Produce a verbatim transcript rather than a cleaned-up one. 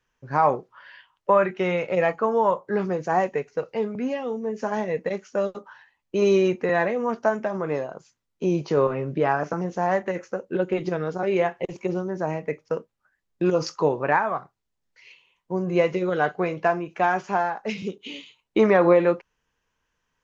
Wow, porque era como los mensajes de texto. Envía un mensaje de texto y te daremos tantas monedas. Y yo enviaba esos mensajes de texto. Lo que yo no sabía es que esos mensajes de texto los cobraba. Un día llegó la cuenta a mi casa y mi abuelo,